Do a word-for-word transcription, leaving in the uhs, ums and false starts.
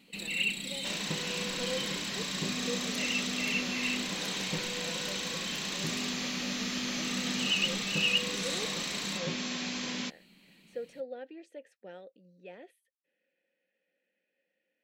So to love your six well, yes,